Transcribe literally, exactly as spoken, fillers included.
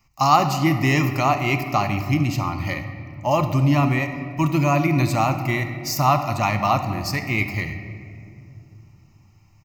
آج یہ دیو کا ایک تاریخی نشان ہے اور دنیا میں پرتگالی نژاد کے سات عجائبات میں سے ایک ہے۔